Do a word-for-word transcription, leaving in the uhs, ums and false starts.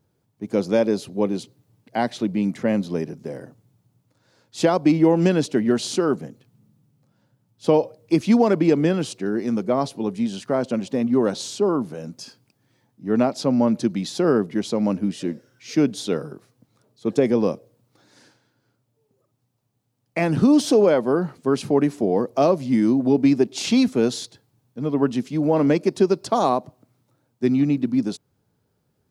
because that is what is actually being translated there. Shall be your minister, your servant. So if you want to be a minister in the gospel of Jesus Christ, understand you're a servant. You're not someone to be served. You're someone who should, should serve. So take a look. And whosoever, verse forty-four, of you will be the chiefest. In other words, if you want to make it to the top, then you need to be the